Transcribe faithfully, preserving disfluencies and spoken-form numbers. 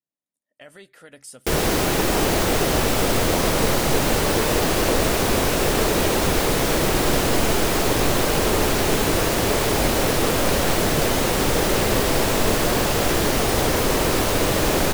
Every critics of